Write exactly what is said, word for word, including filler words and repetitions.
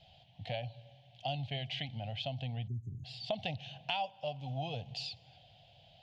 okay? Unfair treatment or something ridiculous, something out of the woods.